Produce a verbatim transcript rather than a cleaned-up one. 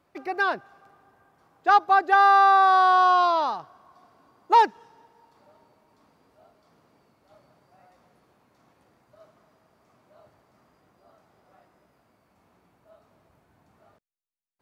Kanan. Capaja. Lan.